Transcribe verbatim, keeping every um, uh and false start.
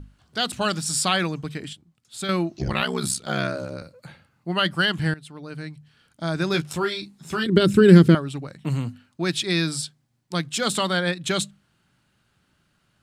That's part of the societal implication. So yeah. when I was, uh, when my grandparents were living, uh, they lived three, three, about three and a half hours away, mm-hmm. which is like just on that, just